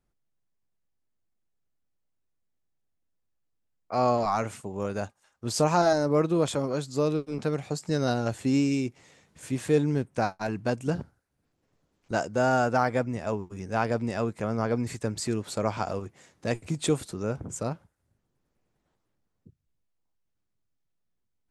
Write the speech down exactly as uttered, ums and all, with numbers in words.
اه عارفه ده. بصراحة انا برضو عشان مبقاش ظالم تامر حسني، انا في في فيلم بتاع البدلة. لا ده ده عجبني قوي، ده عجبني قوي كمان، وعجبني في تمثيله بصراحة قوي. ده اكيد شفته ده صح؟